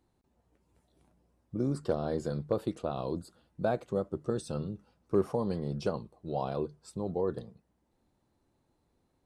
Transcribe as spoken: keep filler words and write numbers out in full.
Blue skies and puffy clouds backdrop a person performing a jump while snowboarding.